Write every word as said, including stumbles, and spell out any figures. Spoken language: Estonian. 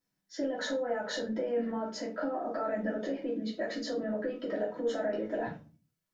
Selleks hooajaks on T M A C K aga arendanud rehvid, mis peaksid sobima kõikidele kruusarallidele.